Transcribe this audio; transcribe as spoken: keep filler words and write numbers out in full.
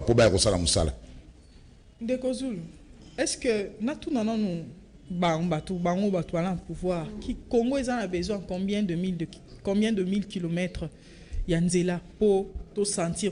pour ba kosala musala. Ndeko Zulu, est-ce que na tout nana nous ba on batou ba on batou à pouvoir qui Congo ils ont besoin combien de mille de combien de mille kilomètres Yanzela pour to sentir